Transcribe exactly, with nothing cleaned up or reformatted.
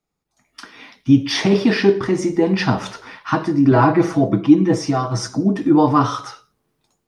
Die tschechische Präsidentschaft hatte die Lage vor Beginn des Jahres gut überwacht.